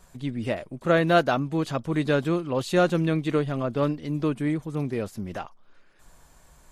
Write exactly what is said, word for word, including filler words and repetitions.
하기 위해 우크라이나 남부 자포리자주 러시아 점령지로 향하던 인도주의 호송대였습니다.